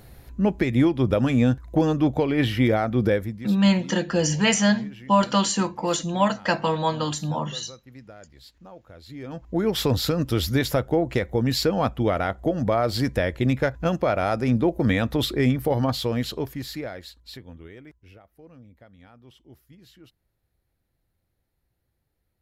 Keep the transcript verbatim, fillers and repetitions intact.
no período da manhã, quando o colegiado deve... Mentre que es besen, porta el seu cos mort cap al món dels morts. Na ocasião, Wilson Santos destacou que a comissão atuará com base técnica amparada em documentos e informações oficiais. Segundo ele, já foram encaminhados ofícios